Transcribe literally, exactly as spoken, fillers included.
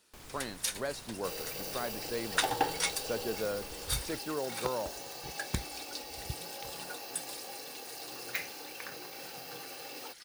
France, rescue workers who tried to save them, such as a six-year-old girl.